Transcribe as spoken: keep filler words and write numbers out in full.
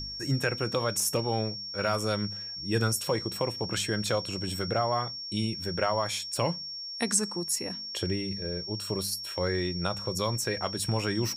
interpretować z tobą razem jeden z twoich utworów. Poprosiłem cię o to, żebyś wybrała i wybrałaś co? Egzekucję. Czyli y, utwór z twojej nadchodzącej, a być może już